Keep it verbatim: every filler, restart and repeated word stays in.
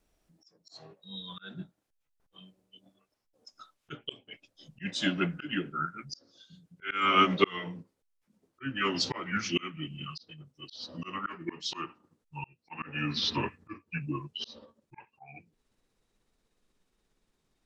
So on um, YouTube and video versions. And um, putting me on the spot, usually I'm doing the asking of this. And then I have a website, uh, fun ideas dot fifty webs dot com.